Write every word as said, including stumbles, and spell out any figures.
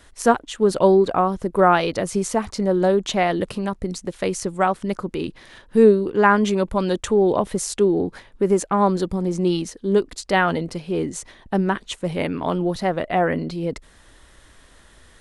Such was old Arthur Gride as he sat in a low chair looking up into the face of Ralph Nickleby, who, lounging upon the tall office stool, with his arms upon his knees, looked down into his, a match for him on whatever errand he had